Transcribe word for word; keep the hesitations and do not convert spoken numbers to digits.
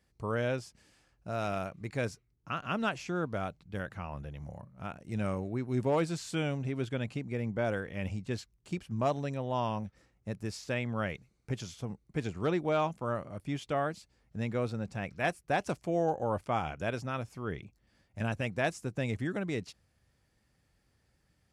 Perez, uh, because I, I'm not sure about Derek Holland anymore. Uh, you know, we, we've always assumed he was going to keep getting better, and he just keeps muddling along at this same rate. Pitches some, pitches really well for a, a few starts, and then goes in the tank. That's that's a four or a five. That is not a three. And I think that's the thing. If you're going to be a